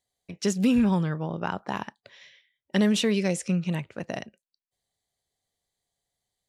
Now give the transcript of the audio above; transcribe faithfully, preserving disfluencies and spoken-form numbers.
Like just being vulnerable about that. And I'm sure you guys can connect with it.